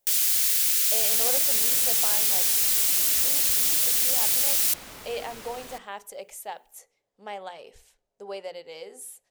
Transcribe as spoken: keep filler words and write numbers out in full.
in order for me to find like true peace and true happiness, it, I'm going to have to accept my life the way that it is.